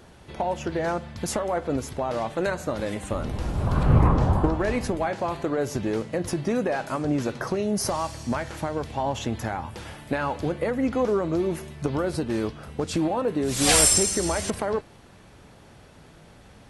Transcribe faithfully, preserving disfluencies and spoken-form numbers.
Polish her down and start wiping the splatter off, and that's not any fun. We're ready to wipe off the residue, and to do that I'm going to use a clean, soft microfiber polishing towel. Now, whenever you go to remove the residue, what you want to do is you want to take your microfiber